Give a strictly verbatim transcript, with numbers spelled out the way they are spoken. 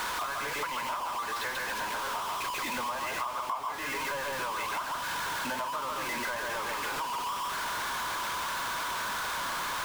அதை கிளிக் பண்ணிங்கன்னா உங்களுடைய ஸ்டேட்டஸ் என்னன்றது இந்த மாதிரி ஆல்ரெடி லிங்க் ஆகிருக்கு அப்படின்னா இந்த நம்பர் வந்து லிங்க் ஆகிருக்கு அப்படின்றது